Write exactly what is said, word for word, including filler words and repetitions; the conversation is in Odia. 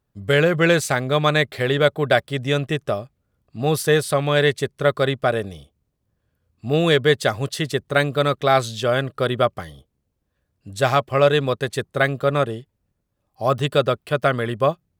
ବେଳେବେଳେ ସାଙ୍ଗମାନେ ଖେଳିବାକୁ ଡାକିଦିଅନ୍ତି ତ, ମୁଁ ସେ ସମୟରେ ଚିତ୍ର କରିପାରେନି । ମୁଁ ଏବେ ଚାହୁଁଛି ଚିତ୍ରାଙ୍କନ କ୍ଲାସ୍ ଜଏନ୍ କରିବା ପାଇଁ, ଯାହାଫଳରେ ମୋତେ ଚିତ୍ରାଙ୍କନରେ ଅଧିକ ଦକ୍ଷତା ମିଳିବ ।